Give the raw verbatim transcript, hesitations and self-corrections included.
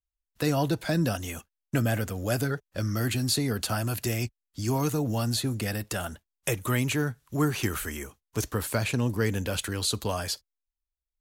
They all depend on you. No matter the weather, emergency, or time of day, you're the ones who get it done. At Grainger, we're here for you with professional-grade industrial supplies.